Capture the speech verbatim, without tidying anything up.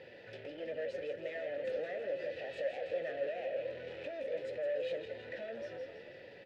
The University of Maryland's Langley professor at N I A, his inspiration comes